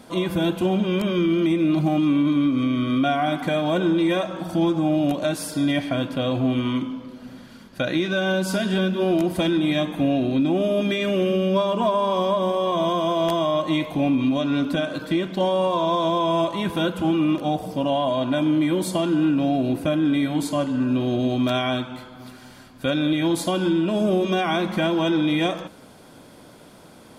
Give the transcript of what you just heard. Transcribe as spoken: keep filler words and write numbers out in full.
طائفة منهم معك وليأخذوا أسلحتهم فإذا سجدوا فليكونوا من ورائكم ولتأت طائفة أخرى لم يصلوا فليصلوا معك فليصلوا معك وليأخذوا